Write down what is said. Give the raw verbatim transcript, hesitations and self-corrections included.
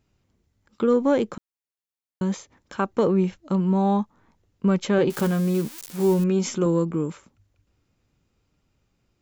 global economic coupled with A more mature economy would mean slower growth